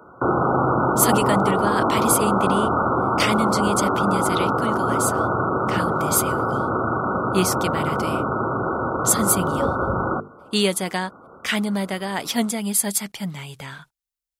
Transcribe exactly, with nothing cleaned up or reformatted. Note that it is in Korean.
서기관들과 바리새인들이 간음 중에 잡힌 여자를 끌고 와서 가운데 세우고 예수께 말하되 선생이여 이 여자가 간음하다가 현장에서 잡혔나이다.